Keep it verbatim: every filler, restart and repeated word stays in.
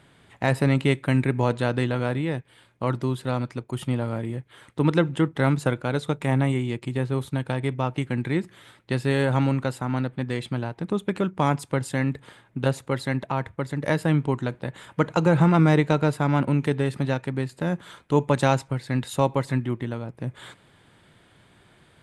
ऐसा नहीं कि एक कंट्री बहुत ज़्यादा ही लगा रही है और दूसरा मतलब कुछ नहीं लगा रही है। तो मतलब जो ट्रम्प सरकार है उसका कहना यही है कि जैसे उसने कहा कि बाकी कंट्रीज़, जैसे हम उनका सामान अपने देश में लाते हैं तो उस पर केवल पाँच परसेंट, दस परसेंट, आठ परसेंट ऐसा इंपोर्ट लगता है। बट अगर हम अमेरिका का सामान उनके देश में जाके बेचते हैं तो पचास परसेंट, सौ परसेंट ड्यूटी लगाते हैं।